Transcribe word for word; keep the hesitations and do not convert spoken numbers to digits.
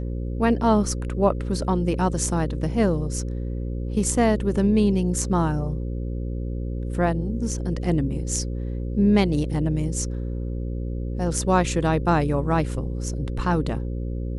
When asked what was on the other side of the hills, he said with a meaning smile, "Friends and enemies, many enemies, else why should I buy your rifles and powder?"